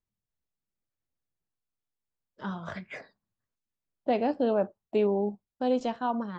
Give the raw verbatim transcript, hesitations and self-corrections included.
อ๋อแต่ก็คือแบบติวเพื่อที่จะเข้ามหา